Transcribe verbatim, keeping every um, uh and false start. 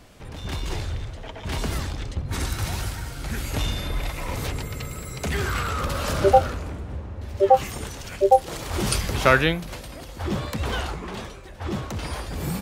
Charging.